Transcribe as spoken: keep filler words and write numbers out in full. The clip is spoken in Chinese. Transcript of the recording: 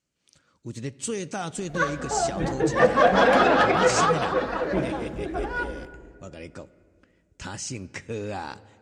有一个最大最大的一个小偷集团，我跟你讲，他姓柯啊。